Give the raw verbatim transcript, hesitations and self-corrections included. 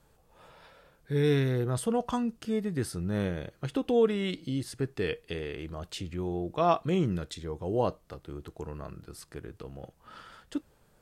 えーまあ、その関係でですね、まあ、一通りすべて、えー、今治療がメインの治療が終わったというところなんですけれども、ちょっ